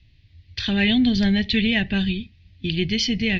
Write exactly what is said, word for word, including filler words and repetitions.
Travaillant dans un atelier à Paris, il est décédé à